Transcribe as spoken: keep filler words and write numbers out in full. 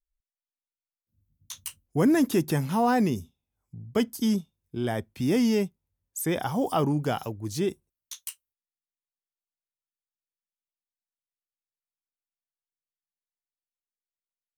Wannan keken hawa ne, baƙi, lafiyayye, sai a hau a ruga a guje.